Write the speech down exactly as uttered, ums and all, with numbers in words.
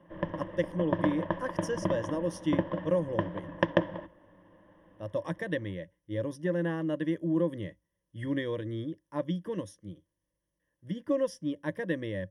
a technologii a chce své znalosti prohloubit. Tato akademie je rozdělená na dvě úrovně, juniorní a výkonnostní. Výkonnostní akademie